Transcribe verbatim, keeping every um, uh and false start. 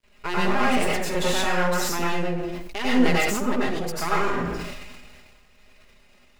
I might answer the shadow smilingly, and the next moment he was gone.